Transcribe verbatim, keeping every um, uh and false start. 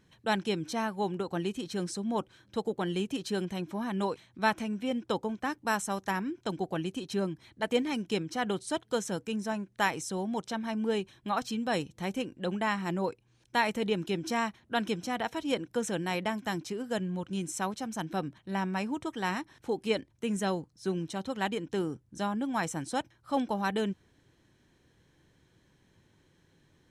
Đoàn kiểm tra gồm đội quản lý thị trường số một thuộc Cục Quản lý Thị trường thành phố Hà Nội và thành viên tổ công tác ba sáu tám Tổng cục Quản lý Thị trường đã tiến hành kiểm tra đột xuất cơ sở kinh doanh tại số một trăm hai mươi ngõ chín mươi bảy Thái Thịnh, Đống Đa, Hà Nội. Tại thời điểm kiểm tra, đoàn kiểm tra đã phát hiện cơ sở này đang tàng trữ gần một nghìn sáu trăm sản phẩm là máy hút thuốc lá, phụ kiện, tinh dầu dùng cho thuốc lá điện tử do nước ngoài sản xuất, không có hóa đơn.